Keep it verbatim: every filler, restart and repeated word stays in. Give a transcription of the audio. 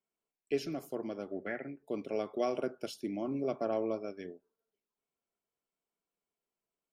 És una forma de govern contra la qual rep testimoni la paraula de Déu.